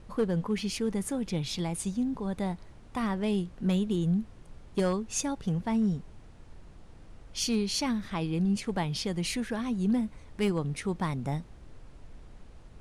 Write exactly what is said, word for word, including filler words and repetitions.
绘本故事书的作者是来自英国的大卫·梅林，由萧平翻译，是上海人民出版社的叔叔阿姨们为我们出版的。